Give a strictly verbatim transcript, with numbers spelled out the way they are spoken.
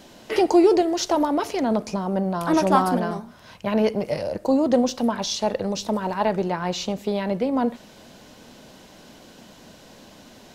لكن قيود المجتمع ما فينا نطلع منها. أنا طلعت منه. يعني قيود المجتمع الشرقي، المجتمع العربي اللي عايشين فيه، يعني دايما